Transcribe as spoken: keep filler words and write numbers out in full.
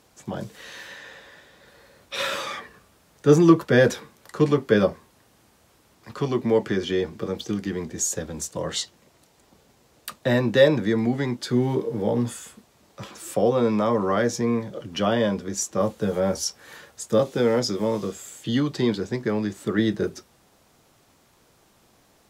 of mine. Doesn't look bad. Could look better. Could look more P S G, but I'm still giving this seven stars. And then we're moving to one fallen and now rising giant with Stade de Reims. Stade de Reims is one of the few teams, I think there are only three, that